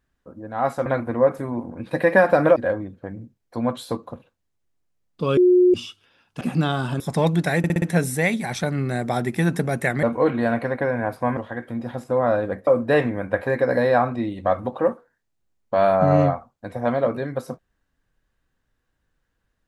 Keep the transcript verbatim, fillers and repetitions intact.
يعني عسل منك دلوقتي وانت كده كده هتعملها كتير قوي، فاهم؟ تو ماتش سكر. طيب ماشي. طب احنا الخطوات بتاعتها ازاي عشان بعد كده تبقى تعمل؟ طب قول لي، انا كده كده يعني هسمع من حاجات من دي، حاسس ان هو هيبقى كده قدامي، ما انت كده كده جاي عندي بعد بكره، امم فانت هتعملها قدامي بس.